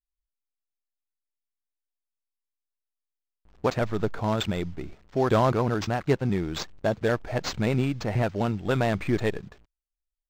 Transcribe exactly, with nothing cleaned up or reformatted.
Whatever the cause may be, for dog owners that get the news that their pets may need to have one limb amputated,